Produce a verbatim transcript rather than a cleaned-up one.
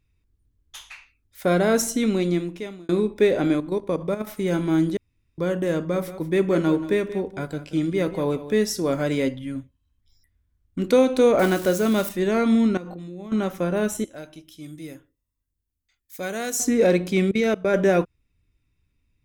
Farasi mwenye mkia mweupe ameogopa bafu ya manjano. Baada ya bafu kubebwa na upepo, akakimbia kwa wepesi wa hali ya juu. Mtoto anatazama filamu na kumuona farasi akikimbia. Farasi alikimbia baada ya